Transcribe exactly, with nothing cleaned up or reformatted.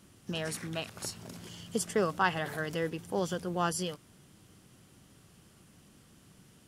mayor's merit. It's true, if I had heard, there would be fools at the wazoo.